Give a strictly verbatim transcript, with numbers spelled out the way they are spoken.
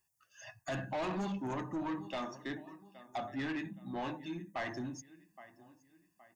An almost word-to-word transcript appeared in Monty Python's